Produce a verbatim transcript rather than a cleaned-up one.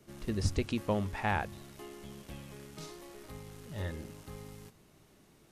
to the sticky foam pad. And